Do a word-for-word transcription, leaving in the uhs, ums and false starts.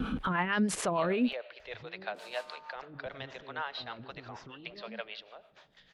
I am sorry. अभी तेरे को दिखा दूं, या तो एक काम कर, मैं तेरे को ना आज शाम को दिखाऊंगा, लिंक्स वगैरह भेजूंगा,